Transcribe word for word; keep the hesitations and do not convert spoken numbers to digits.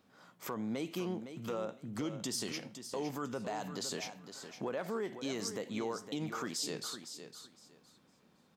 from making, from making the good the decision good over the bad over decision. The bad decision. Whatever it Whatever is that your increase, increase is, is,